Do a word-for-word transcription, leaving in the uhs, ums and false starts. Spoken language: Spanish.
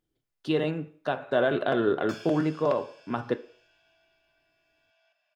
quieren captar al, al, al público más que